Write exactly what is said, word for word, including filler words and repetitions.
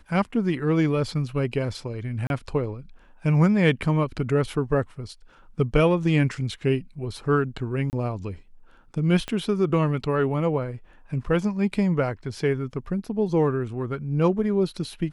After the early lessons by Gaslight in Half Toilet, and when they had come up to dress for breakfast, the bell of the entrance gate was heard to ring loudly. The mistress of the dormitory went away, and presently came back to say that the principal's orders were that nobody was to speak